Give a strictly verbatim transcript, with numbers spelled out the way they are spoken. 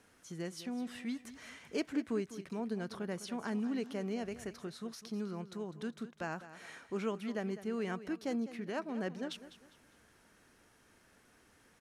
fuite, et plus poétiquement de notre relation à nous les Canets avec cette ressource qui nous entoure de toutes parts. Aujourd'hui, la météo est un peu caniculaire, on a bien...